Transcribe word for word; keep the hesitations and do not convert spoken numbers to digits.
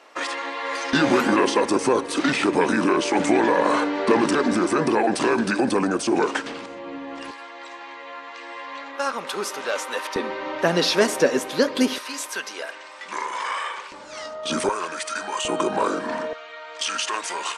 Ihr bringt mir das Artefakt, ich repariere es und voila. Damit retten wir Vendra und treiben die Unterlinge zurück. Warum tust du das, Neftin? Deine Schwester ist wirklich fies zu dir. Sie war ja nicht immer so gemein. Sie ist einfach